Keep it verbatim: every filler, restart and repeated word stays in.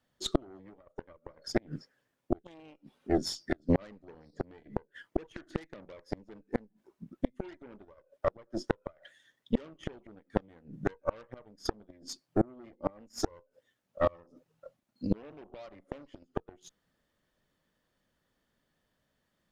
school, you have to have vaccines, which is, is mind-blowing to me. But what's your take on vaccines? And, and before we go into that, I'd like to step back. Young children that come in that are having some of these early onset uh, normal body functions, but there's